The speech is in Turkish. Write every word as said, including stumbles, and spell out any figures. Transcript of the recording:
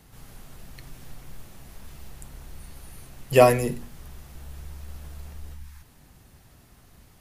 Yani